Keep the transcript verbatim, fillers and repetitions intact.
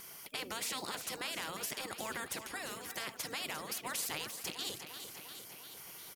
a bushel of tomatoes in order to prove that tomatoes were safe to eat.